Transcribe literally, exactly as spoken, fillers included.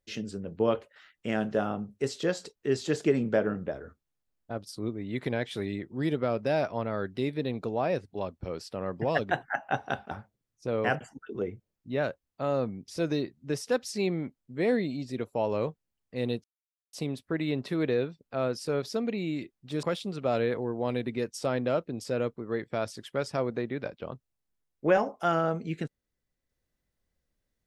in the book. And um, it's just, it's just getting better and better. Absolutely. You can actually read about that on our David and Goliath blog post on our blog. So absolutely. Yeah. Um, so the, the steps seem very easy to follow, and it seems pretty intuitive. Uh, so if somebody just questions about it or wanted to get signed up and set up with Rate Fast Express, how would they do that, John? Well, um, you can